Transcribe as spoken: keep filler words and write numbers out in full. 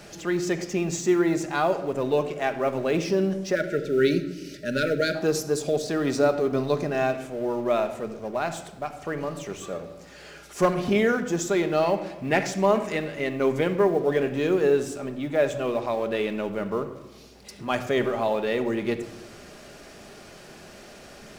three sixteen series out with a look at Revelation chapter three, and that'll wrap this this whole series up that we've been looking at for uh, for the last about three months or so. From here, just so you know, next month in in November, what we're going to do is, I mean, you guys know the holiday in November, my favorite holiday, where you get